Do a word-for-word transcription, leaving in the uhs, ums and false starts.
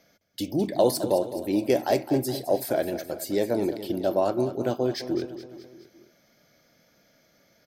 Die gut ausgebauten Wege eignen sich auch für einen Spaziergang mit Kinderwagen oder Rollstuhl.